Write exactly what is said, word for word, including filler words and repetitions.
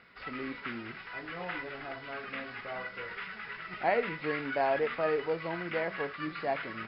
Sleepy. I know I'm gonna have nightmares about this. I had a dream about it, but it was only there for a few seconds.